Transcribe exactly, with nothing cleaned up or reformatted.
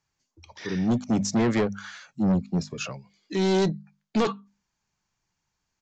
o którym nikt nic nie wie i nikt nie słyszał. I no,